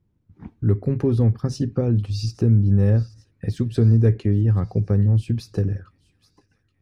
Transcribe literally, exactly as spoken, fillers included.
Le composant principal du système binaire est soupçonné d'accueillir un compagnon substellaire.